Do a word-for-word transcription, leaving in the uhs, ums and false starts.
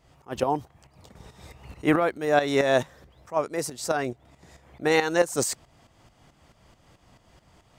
Hi John. He wrote me a uh, private message saying, man, that's the